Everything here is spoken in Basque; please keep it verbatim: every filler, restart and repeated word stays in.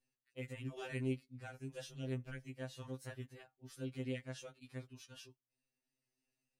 Eta hirugarrenik, gardentasunaren praktika zorrotza egitea, ustelkeria kasuak ikertuz kasu.